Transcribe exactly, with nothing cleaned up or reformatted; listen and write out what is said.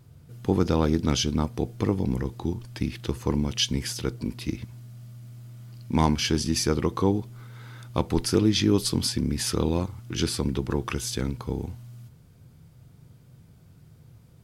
povedala jedna žena po prvom roku týchto formačných stretnutí. Mám šesťdesiat rokov a po celý život som si myslela, že som dobrou kresťankou.